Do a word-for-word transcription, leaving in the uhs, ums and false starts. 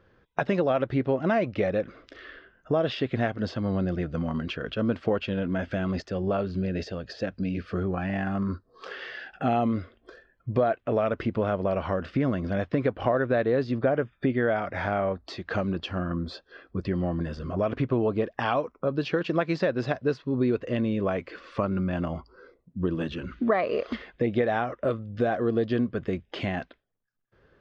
I think a lot of people, and I get it, a lot of shit can happen to someone when they leave the Mormon church. I've been fortunate. My family still loves me. They still accept me for who I am. Um, but a lot of people have a lot of hard feelings. And I think a part of that is you've got to figure out how to come to terms with your Mormonism. A lot of people will get out of the church. And like you said, this ha- this will be with any like fundamental religion. Right. They get out of that religion, but they can't